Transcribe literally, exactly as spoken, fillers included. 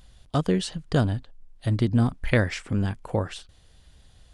Others have done it and did not perish from that course.